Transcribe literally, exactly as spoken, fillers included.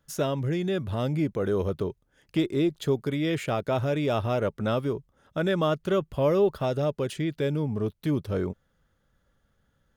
સાંભળીને ભાંગી પડ્યો હતો કે એક છોકરીએ શાકાહારી આહાર અપનાવ્યો અને માત્ર ફળો ખાધા પછી તેનું મૃત્યુ થયું.